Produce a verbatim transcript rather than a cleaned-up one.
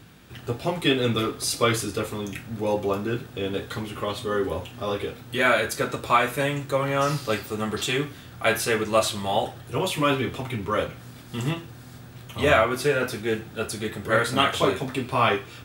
The pumpkin and the spice is definitely well blended, and it comes across very well. I like it. Yeah, it's got the pie thing going on, like the number two. I'd say with less malt. It almost reminds me of pumpkin bread. Mm-hmm. Yeah, um, I would say that's a good that's a good comparison. It's not actually. Quite pumpkin pie,